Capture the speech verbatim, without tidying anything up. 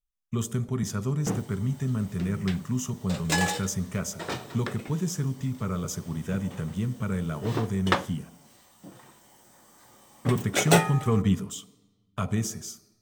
Los temporizadores te permiten mantenerlo incluso cuando no estás en casa, lo que puede ser útil para la seguridad y también para el ahorro de energía. Protección contra olvidos. A veces,